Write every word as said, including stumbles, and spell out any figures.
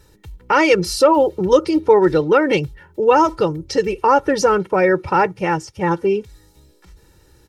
I am so looking forward to learning. Welcome to the Authors on Fire podcast, Kathy.